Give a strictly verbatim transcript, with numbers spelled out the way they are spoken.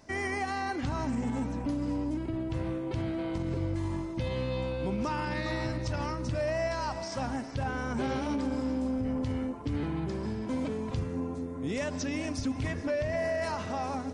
It seems to give me a heart